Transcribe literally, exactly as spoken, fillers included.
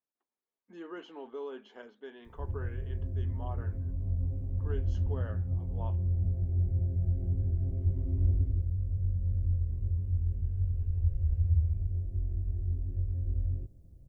The original village has been incorporated into the modern grid square of Loughton.